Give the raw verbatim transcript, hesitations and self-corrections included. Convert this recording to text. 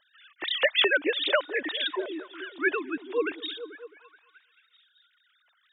Protection against self-defense. Riddled with bullets.